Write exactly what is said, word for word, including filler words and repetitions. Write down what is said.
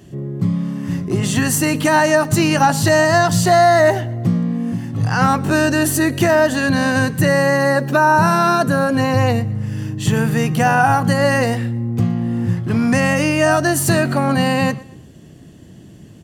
Et je sais qu'ailleurs t'iras chercher un peu de ce que je ne t'ai pas donné. Je vais garder le meilleur de ce qu'on est.